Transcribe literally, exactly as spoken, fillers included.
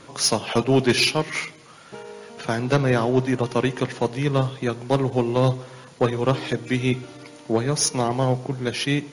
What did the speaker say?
أقصى حدود الشر، فعندما يعود إلى طريق الفضيلة يقبله الله ويرحب به ويصنع معه كل شيء